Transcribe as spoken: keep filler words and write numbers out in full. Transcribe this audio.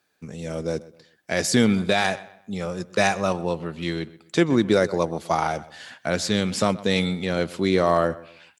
you know, that I assume that, you know, at that level of review would typically be like a level five. I assume something, you know, if we are